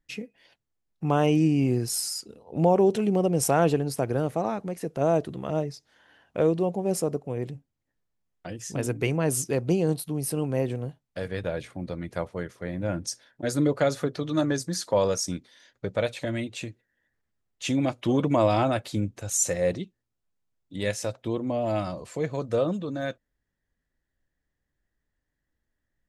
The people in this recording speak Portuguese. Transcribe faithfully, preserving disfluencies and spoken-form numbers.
Mas uma hora ou outra ele manda mensagem ali no Instagram, fala, ah, como é que você tá e tudo mais. Aí eu dou uma conversada com ele. Aí Mas é sim. bem mais, é bem antes do ensino médio, né? É verdade, fundamental foi, foi ainda antes. Mas no meu caso foi tudo na mesma escola, assim. Foi praticamente. Tinha uma turma lá na quinta série, e essa turma foi rodando, né?